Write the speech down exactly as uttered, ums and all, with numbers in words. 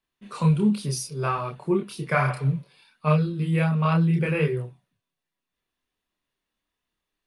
kondukis la kulpigaton al lia malliberejo.